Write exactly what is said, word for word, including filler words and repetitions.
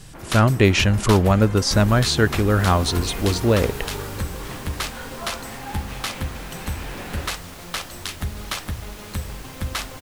Foundation for one of the semicircular houses was laid.